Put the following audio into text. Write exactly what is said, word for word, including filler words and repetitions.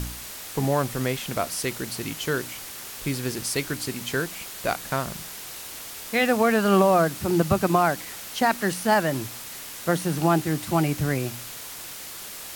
For more information about Sacred City Church, please visit sacred city church dot com. Hear the word of the Lord from the book of Mark, chapter seven, verses one through twenty-three.